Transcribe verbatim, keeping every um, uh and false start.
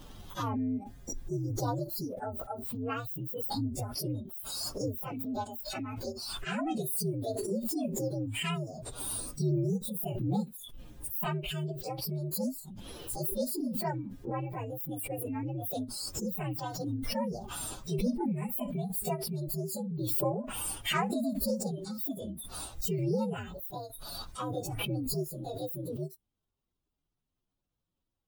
Um, the legacy of, of licenses and documents is something that has come up. I would assume that if you're getting hired, you need to submit some kind of documentation, especially from one of our listeners who is anonymous and he sounds like an employer. Do people not submit documentation before? How did it take an accident to realize that uh, the documentation that this individual